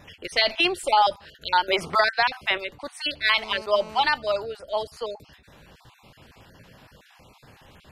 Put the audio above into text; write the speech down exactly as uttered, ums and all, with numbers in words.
He said himself, um, his brother Femi Kuti, and as well Burna Boy, who is also